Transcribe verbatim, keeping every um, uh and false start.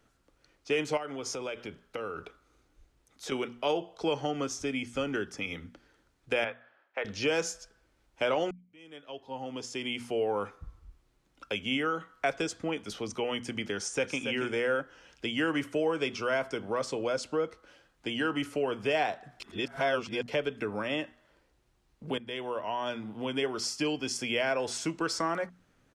James Harden was selected third to an Oklahoma City Thunder team that had just had only been in Oklahoma City for a year at this point. This was going to be their second, second year there. The year before, they drafted Russell Westbrook. The year before that, they hired Kevin Durant when they were on when they were still the Seattle Supersonics.